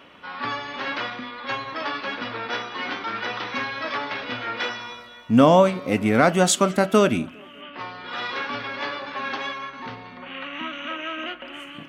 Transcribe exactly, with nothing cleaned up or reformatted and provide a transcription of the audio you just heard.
Noi ed i radioascoltatori.